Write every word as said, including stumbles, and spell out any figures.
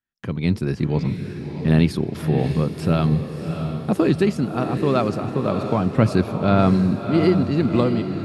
coming into this, he wasn't in any sort of form. But um, I thought it was decent. I, I thought that was I thought that was quite impressive. Um, it, it didn't blow me